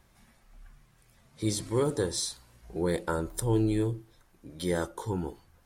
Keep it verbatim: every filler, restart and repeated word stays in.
His brothers were Antonio Giacomo.